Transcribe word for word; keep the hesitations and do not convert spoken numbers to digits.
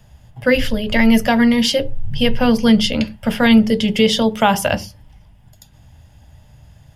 Briefly, during his governorship, he opposed lynching, preferring the judicial process.